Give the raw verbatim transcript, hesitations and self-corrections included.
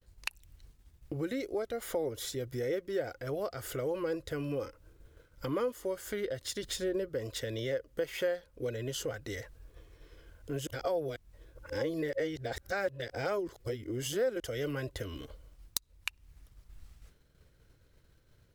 Wuli Waterfalls yɛ beaeɛ bi a ɛwɔ Aflawo mantam mu a amanfoɔ firi akyirikyiri ne bɛnkyɛneɛ bɛhwɛ wɔn ani so adeɛ. Nso a ɔwɔ ayina ɛyi da ta da au kɔyi uzelo toyɛ mantam mu.